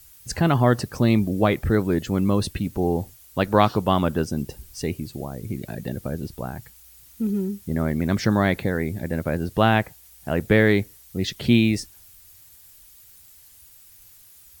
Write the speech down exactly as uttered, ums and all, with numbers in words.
it's kind of hard to claim white privilege when most people, like Barack Obama, doesn't say he's white. He identifies as black. Mm-hmm. You know what I mean? I'm sure Mariah Carey identifies as black. Halle Berry, Alicia Keys.